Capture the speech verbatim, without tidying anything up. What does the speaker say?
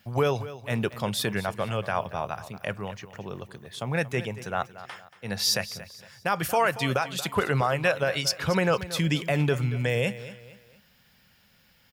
will end up considering. I've got no doubt about that. I think everyone should probably look at this. So I'm going to dig into that in a second. Now, before I do that, just a quick reminder that it's coming up to the end of May.